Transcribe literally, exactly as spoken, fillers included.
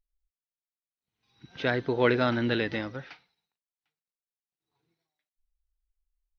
चाय पकौड़े का आनंद लेते हैं यहाँ पर।